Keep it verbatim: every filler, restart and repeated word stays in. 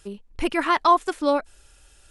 Pick your hat off the floor.